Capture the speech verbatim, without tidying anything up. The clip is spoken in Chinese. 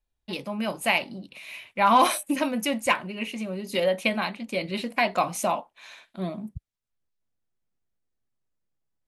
也都没有在意。然后他们就讲这个事情，我就觉得天呐，这简直是太搞笑了。嗯。